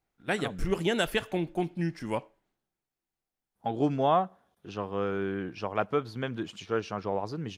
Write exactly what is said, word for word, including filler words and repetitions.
Là, il n'y a non, plus mais... rien à faire comme contenu, tu vois. En gros, moi, genre, euh, genre la pubs, même, de, tu vois, je suis un joueur Warzone, mais je,